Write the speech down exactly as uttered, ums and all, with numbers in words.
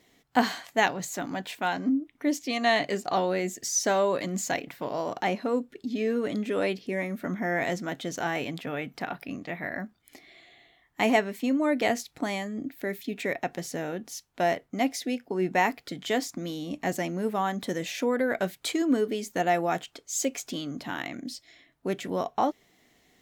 Oh, that was so much fun. Christina is always so insightful. I hope you enjoyed hearing from her as much as I enjoyed talking to her. I have a few more guests planned for future episodes, but next week we'll be back to just me as I move on to the shorter of two movies that I watched sixteen times, which will also